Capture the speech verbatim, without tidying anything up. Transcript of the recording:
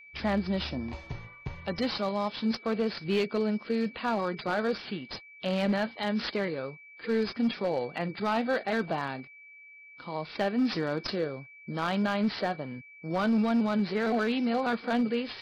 Transmission. Additional options for this vehicle include power driver seat, A M F M stereo, cruise control and driver airbag. Call seven zero two, nine nine seven, one one one zero or email our friendly